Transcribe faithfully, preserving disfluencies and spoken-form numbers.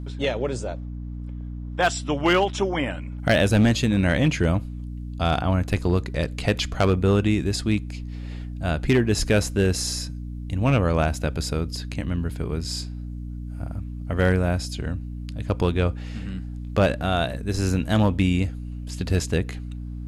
Yeah, what is that? That's the will to win. All right, as I mentioned in our intro, uh, I want to take a look at catch probability this week. Uh, Peter discussed this in one of our last episodes. Can't remember if it was uh, our very last or a couple ago. Mm-hmm. But uh, this is an M L B statistic.